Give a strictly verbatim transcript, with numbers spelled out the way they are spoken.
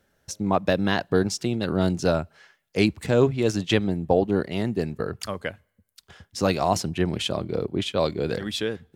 by Matt Bernstein that runs uh, ApeCo. He has a gym in Boulder and Denver. Okay. It's like awesome gym. We should all go. We should all go there. Yeah, we should.